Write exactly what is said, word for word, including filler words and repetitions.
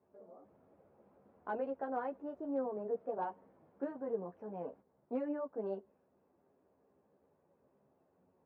アメリカの アイティー 企業をめぐっては、Google も去年、ニューヨークに